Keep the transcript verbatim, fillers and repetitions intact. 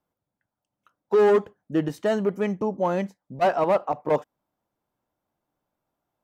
Quote the distance between two points by our approximation.